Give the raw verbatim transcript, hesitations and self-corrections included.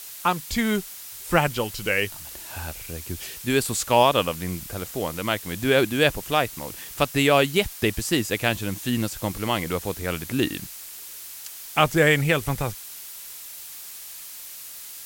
I'm too fragile today. Ja, men herregud. Du är så skadad av din telefon, det märker man. Du är, du är på flight mode. För att det jag har gett dig precis är kanske den finaste komplimangen du har fått i hela ditt liv. Att jag är en helt fantastisk...